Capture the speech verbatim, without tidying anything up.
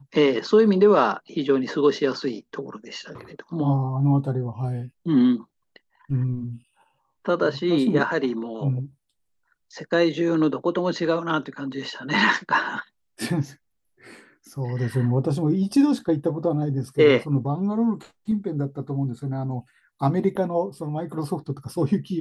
えーそういう意味では非常に過ごしやすいところでしたけれどあも、あ、あのあたりは、はい。うん、うん。ただし、私も、やはりもううん。世界中のどことも違うなという感じでしたね。なんか、そうですよね。私も一度しか行ったことはないですけど、そええのバンガロール近辺だったと思うんですよね。あの、アメリカのそのマイクロソフトとかそういう企